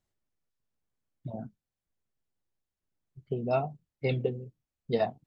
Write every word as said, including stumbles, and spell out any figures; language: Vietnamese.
Dạ. Thì đó em đừng. Dạ.